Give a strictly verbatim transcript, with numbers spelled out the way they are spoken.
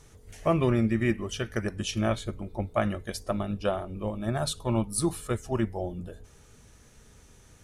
Quando un individuo cerca di avvicinarsi ad un compagno che sta mangiando, ne nascono zuffe furibonde.